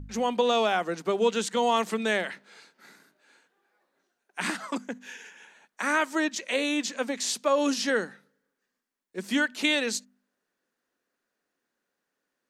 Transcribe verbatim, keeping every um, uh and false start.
There's one below average, but we'll just go on from there. Average age of exposure. If your kid is